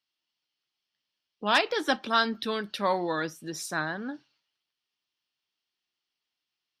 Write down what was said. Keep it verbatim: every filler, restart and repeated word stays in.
Why does a plant turn towards the sun?